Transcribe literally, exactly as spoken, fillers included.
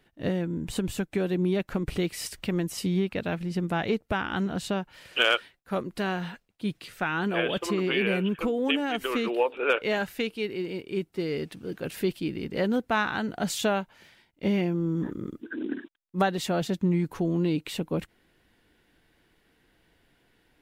øhm, som så gjorde det mere komplekst, kan man sige, ikke? At der ligesom var et barn, og så ja. kom der, gik faren ja, over til en anden kone, og fik, ja, fik et, et, et, et, du ved godt, fik et, et andet barn, og så øhm, var det så også, at den nye kone ikke så godt.